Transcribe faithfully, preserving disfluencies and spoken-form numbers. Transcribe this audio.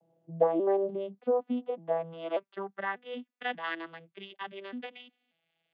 Diamond league trophy ಗೆದ್ದ ನೀರಜ್ ಚೋಪ್ರಾಗೆ ಪ್ರಧಾನಮಂತ್ರಿ ಅಭಿನಂದನೆ.